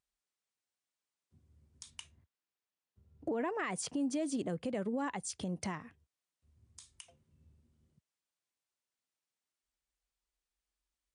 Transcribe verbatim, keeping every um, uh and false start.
ƙorama a cikin jeji ɗauke da ruwa a cikinta.